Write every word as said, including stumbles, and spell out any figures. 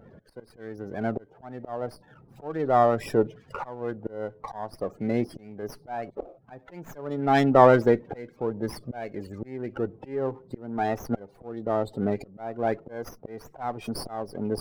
accessories is another twenty dollars. forty dollars should cover the cost of making this bag. I think seventy-nine dollars they paid for this bag is really good deal, given my estimate of forty dollars to make a bag like this. They establish themselves in this